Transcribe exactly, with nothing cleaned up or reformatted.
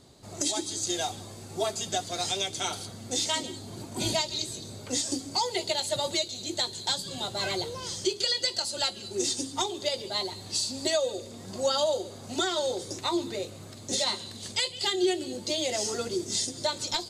Wati sira, wati dafara angata. Kani, igagilisi. On ne kera sababu ya kijita asu mabarala. Ikelete kasola bibu. On be di bala. Neo, buao, mao, on be. Ga, e kanye nu muteyere wolori. Tanti asu